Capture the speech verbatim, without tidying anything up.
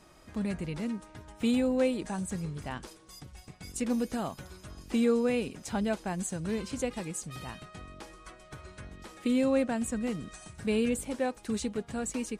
보내드리는 브이오에이 방송입니다. 지금부터 브이오에이 저녁 방송을 시작하겠습니다. 브이오에이 방송은 매일 새벽 두 시부터 세 시까지